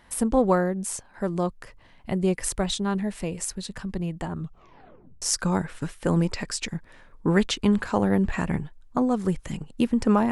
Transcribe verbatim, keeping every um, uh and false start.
Simple words, her look, and the expression on her face which accompanied them. Scarf of filmy texture, rich in color and pattern, a lovely thing, even to my